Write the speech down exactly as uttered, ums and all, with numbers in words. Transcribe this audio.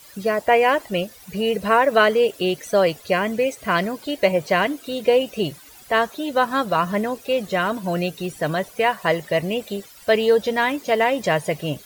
यातायात में भीड़भाड़ वाले एक सौ इक्यानवे स्थानों की पहचान की गई थी ताकि वहां वाहनों के जाम होने की समस्या हल करने की परियोजनाएं चलाई जा सकें।